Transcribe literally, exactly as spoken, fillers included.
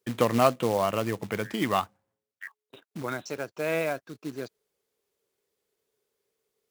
Bentornato a Radio Cooperativa. Buonasera a te e a tutti gli